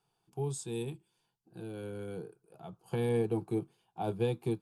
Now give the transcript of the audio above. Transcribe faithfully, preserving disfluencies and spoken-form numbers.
Poser euh, après, donc, euh, avec